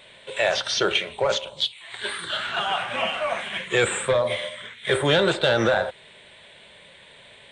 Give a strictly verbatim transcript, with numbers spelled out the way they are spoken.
ask searching questions. If, um, if we understand that,